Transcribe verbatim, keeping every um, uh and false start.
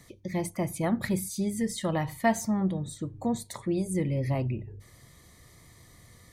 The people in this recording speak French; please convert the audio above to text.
reste assez imprécise sur la façon dont se construisent les règles.